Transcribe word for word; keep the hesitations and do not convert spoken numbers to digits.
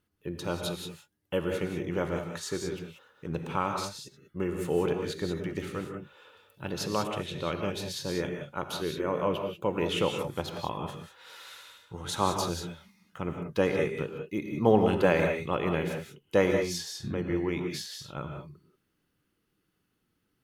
in terms of everything that you've ever considered in the past. Moving forward, it is going to be different, and it's a life-changing diagnosis. So yeah, absolutely. I, I was probably in shock for the best part of. Well, it's hard to kind of date it, but it, more than a day, like you know, days, maybe weeks. Um,